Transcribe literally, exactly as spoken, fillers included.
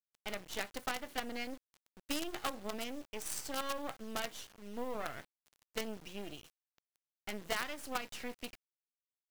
and objectify the feminine. Being a woman is so much more than beauty. And that is why truth becomes